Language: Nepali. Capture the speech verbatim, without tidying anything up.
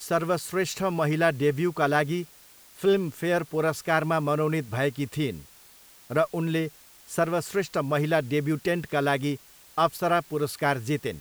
सर्वश्रेष्ठ महिला डेब्युका लागि फिल्मफेयर पुरस्कारमा मनोनीत भएकी थिइन् र उनले सर्वश्रेष्ठ महिला डेब्युटेन्टका लागि अप्सरा पुरस्कार जितिन्।